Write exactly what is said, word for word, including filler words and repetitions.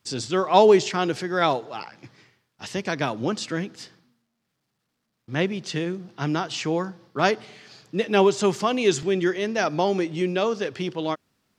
Says they're always trying to figure out, I think I got one strength, maybe two, I'm not sure, right? Now, what's so funny is when you're in that moment, you know that people aren't